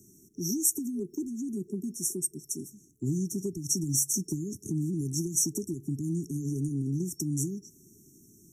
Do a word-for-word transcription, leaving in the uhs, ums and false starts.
Justement, que dire de compétition sportive? Oui, tout est parti d'un sticker promouvant la diversité que la compagnie aérienne Lufthansa